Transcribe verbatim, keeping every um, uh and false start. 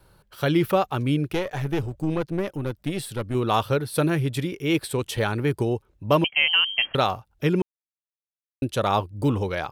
خلیفہ امین کے عہدِ حکومت میں انتیس ربیع الآخر سنہ ہجری ایک سو چھیانوے کو بمِ علم چراغ گل ہو گیا۔